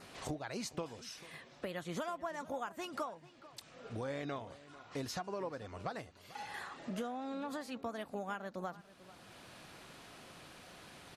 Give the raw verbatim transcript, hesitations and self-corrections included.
Jugaréis todos. Pero si solo pueden jugar cinco. Bueno, el sábado lo veremos, ¿vale? Yo no sé si podré jugar de todas